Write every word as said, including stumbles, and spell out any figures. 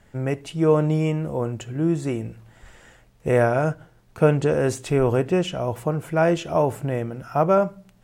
Methionin und Lysin. Er könnte es theoretisch auch von Fleisch aufnehmen, aber